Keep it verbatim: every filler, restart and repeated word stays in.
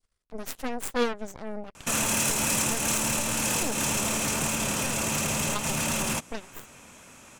and the transfer of his own activity.